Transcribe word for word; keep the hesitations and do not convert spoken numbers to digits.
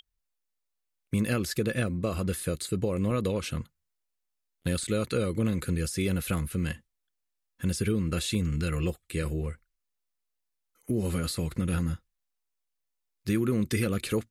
Min älskade Ebba hade fötts för bara några dagar sedan. När jag slöt ögonen kunde jag se henne framför mig. Hennes runda kinder och lockiga hår. Åh, vad jag saknade henne. Det gjorde ont i hela kroppen